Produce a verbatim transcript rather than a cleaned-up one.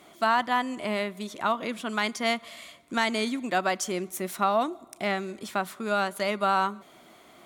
war dann, äh, wie ich auch eben schon meinte, meine Jugendarbeit hier im C V. Ähm, ich war früher selber